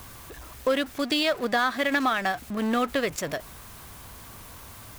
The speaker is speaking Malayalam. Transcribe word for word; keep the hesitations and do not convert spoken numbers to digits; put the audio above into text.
ഒരു പുതിയ ഉദാഹരണമാണ് മുന്നോട്ട് വെച്ചത്.